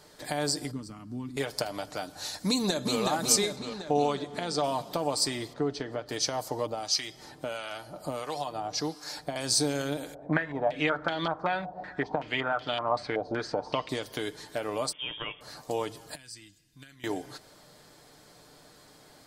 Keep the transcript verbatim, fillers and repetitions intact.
Ez igazából értelmetlen. Mindenből Minden látszik, Minden hogy ez a tavaszi költségvetés elfogadási eh, rohanásuk, ez eh, mennyire értelmetlen, és nem véletlen az, hogy az összes szakértő erről azt mondja, hogy ez így nem jó.